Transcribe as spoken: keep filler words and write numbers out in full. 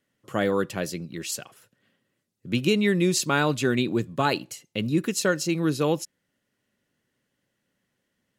prioritizing yourself. Begin your new smile journey with Byte, and you could start seeing results